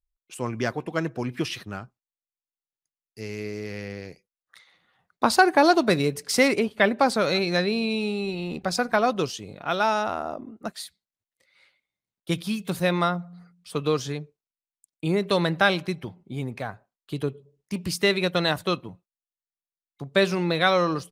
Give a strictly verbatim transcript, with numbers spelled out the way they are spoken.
στον Ολυμπιακό το κάνει πολύ πιο συχνά. Ε... Πασάρει καλά το παιδί, έτσι. Ξέρει, έχει καλή πάσα, δηλαδή πασάρει καλά ο Ντόρση. Αλλά, εντάξει. Και εκεί το θέμα στον Ντόρση είναι το mentality του γενικά και το τι πιστεύει για τον εαυτό του. Που παίζουν μεγάλο ρόλο